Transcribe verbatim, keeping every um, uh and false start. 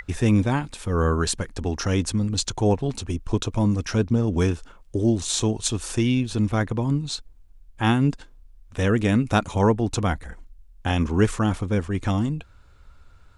You think that, for a respectable tradesman, Mister Caudle, to be put upon the treadmill with all sorts of thieves and vagabonds? And, there again, that horrible tobacco, and riff-raff of every kind?